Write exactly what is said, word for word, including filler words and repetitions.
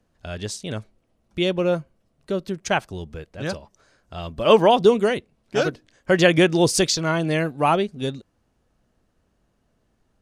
uh, just, you know, be able to go through traffic a little bit. That's yep. all. Uh, but overall, doing great. Good. Heard, heard you had a good little six to nine there, Robbie. Good.